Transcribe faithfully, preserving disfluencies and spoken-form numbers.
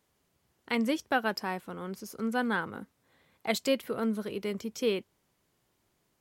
Ein sichtbarer Teil von uns ist unser Name. Er steht für unsere Identität.